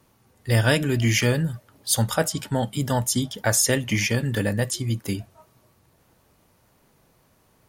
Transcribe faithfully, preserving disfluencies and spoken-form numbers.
Les règles du jeûne sont pratiquement identiques à celles du jeûne de la Nativité.